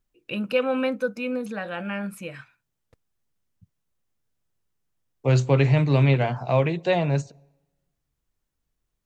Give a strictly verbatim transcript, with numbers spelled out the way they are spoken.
¿En qué momento tienes la ganancia? Pues por ejemplo, mira, ahorita en este